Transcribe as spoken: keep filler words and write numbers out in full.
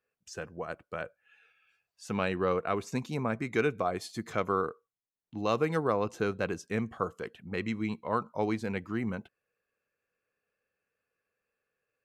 said what, but somebody wrote, I was thinking it might be good advice to cover loving a relative that is imperfect. Maybe we aren't always in agreement.